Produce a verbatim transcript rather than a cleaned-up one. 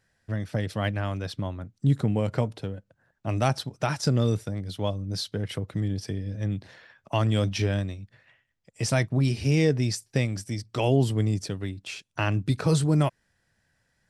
faith right now in this moment. You can work up to it. And that's that's another thing as well in the spiritual community and on your journey. It's like we hear these things, these goals we need to reach. And because we're not